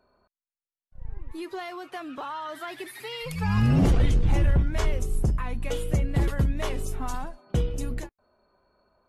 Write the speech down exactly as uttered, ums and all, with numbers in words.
You play with them balls like it's FIFA. Hit or miss, I guess they never miss, huh? You got